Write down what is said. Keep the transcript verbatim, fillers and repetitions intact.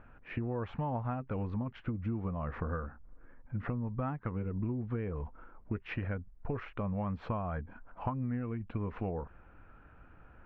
She wore a small hat that was much too juvenile for her, and from the back of it a blue veil, which she had pushed on one side, hung nearly to the floor.